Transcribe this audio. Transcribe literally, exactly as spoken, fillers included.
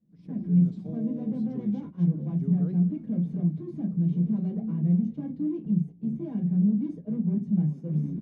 მის საზოგადოება არ ვარცრავ ფიქრობს, რომ თუ საქმეში თავად არ არის ჩართული, ის ისე არ გამოდის, როგორც მას სურს.